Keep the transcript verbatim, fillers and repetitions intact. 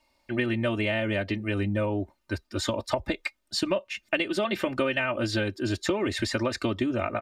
really know the area. I didn't really know the, the sort of topic so much. And it was only from going out as a as a tourist, we said, let's go do that.